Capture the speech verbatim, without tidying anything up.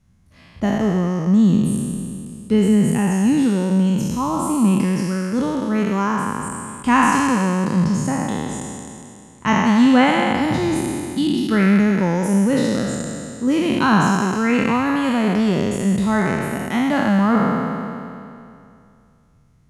The needs. Business as usual means policymakers wear little gray glasses, casting the world into sectors. At the U N, countries each bring their goals and wish lists, leaving us with a great army of ideas and targets that end up marveling.